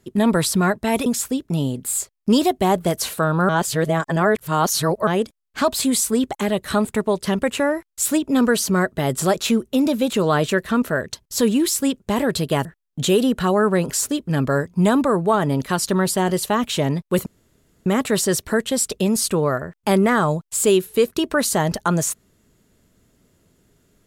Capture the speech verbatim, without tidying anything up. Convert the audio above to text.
Number smart bedding sleep needs. Need a bed that's firmer than our ride? Helps you sleep at a comfortable temperature? Sleep Number smart beds let you individualize your comfort, so you sleep better together. J D Power ranks Sleep Number number one in customer satisfaction with mattresses purchased in-store. And now, save fifty percent on the